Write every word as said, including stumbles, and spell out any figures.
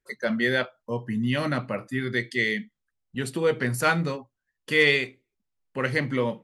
que cambié de opinión a partir de que yo estuve pensando que, por ejemplo,